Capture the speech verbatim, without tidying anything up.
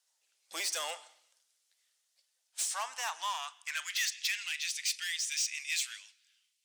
Please don't. From that law, and we just, Jen and I just experienced this in Israel,